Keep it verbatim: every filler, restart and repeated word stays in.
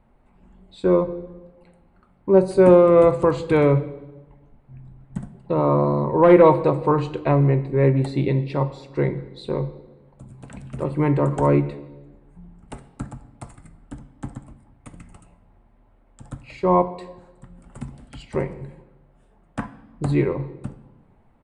So let's uh, first uh, uh, write off the first element where we see in chop string. So document.write chopped string zero.